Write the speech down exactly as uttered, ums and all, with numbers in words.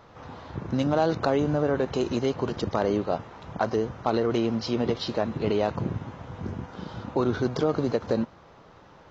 നിങ്ങളാൽ കഴിയുന്നവരോടൊക്കെ ഇതേക്കുറിച്ച് പറയുക. അത് പലരുടെയും ജീവൻ രക്ഷിക്കാൻ ഇടയാക്കും. ഒരു ഹൃദ്രോഗ വിദഗ്ധൻ